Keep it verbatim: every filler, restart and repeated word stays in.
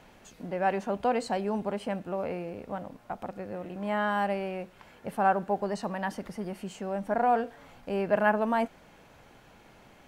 de varios autores. Hai un, por exemplo, eh, bueno, aparte de o limiar e, e falar un pouco desa homenaxe que se lle fixo en Ferrol, eh, Bernardo Máiz